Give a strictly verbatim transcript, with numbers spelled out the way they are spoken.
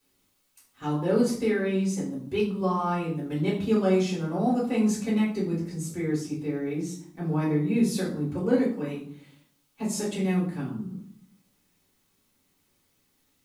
How those theories and the big lie and the manipulation and all the things connected with conspiracy theories, and why they're used certainly politically, had such an outcome.